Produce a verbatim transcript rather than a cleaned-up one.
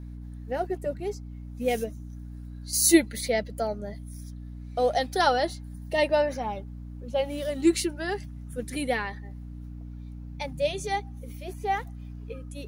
welke het ook is, die hebben super scherpe tanden. Oh, en trouwens, kijk waar we zijn. We zijn hier in Luxemburg voor drie dagen. En deze vissen, die